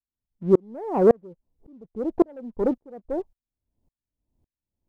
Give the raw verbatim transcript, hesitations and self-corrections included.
என்ன அழகு இந்த திருக்குறளின் பொருட்சிறப்பு!